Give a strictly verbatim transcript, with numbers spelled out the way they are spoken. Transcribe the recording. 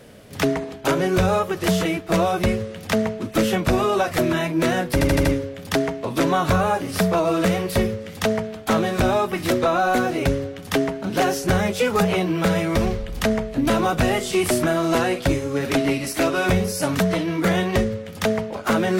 I'm in love with the shape of you. We push and pull like a magnet do. Although my heart is falling too, I'm in love with your body. Last night you were in my room, and now my bedsheets smell like you. Every day discovering something brand new. Well, I'm in